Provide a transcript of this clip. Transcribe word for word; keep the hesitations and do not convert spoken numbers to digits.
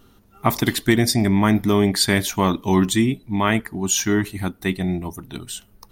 After experiencing a mind-blowing sexual orgy, Mike was sure he had taken an overdose.